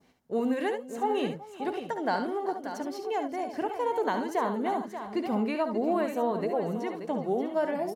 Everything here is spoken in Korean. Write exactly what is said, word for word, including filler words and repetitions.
오늘은 성인 이렇게 딱 나누는 것도 참 신기한데 그렇게라도 나누지 않으면 그 경계가 모호해서 내가 언제부터 무언가를 할